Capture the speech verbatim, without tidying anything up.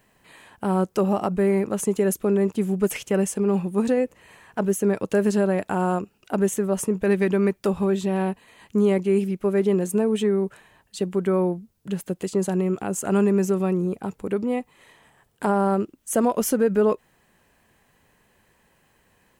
a toho, aby vlastně ti respondenti vůbec chtěli se mnou hovořit, aby se mi otevřeli a aby si vlastně byli vědomi toho, že nijak jejich výpovědi nezneužiju, že budou dostatečně zanonymizovaní a podobně. A samo o sobě bylo